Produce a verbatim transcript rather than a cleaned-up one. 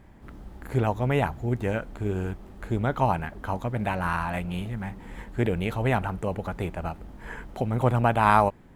คือเราก็ไม่อยากพูดเยอะคือคือเมื่อก่อนอ่ะเขาก็เป็นดาราอะไรอย่างงี้ใช่ไหมคือเดี๋ยวนี้เขาพยายามทำตัวปกติแต่แบบผมเป็นคนธรรมดา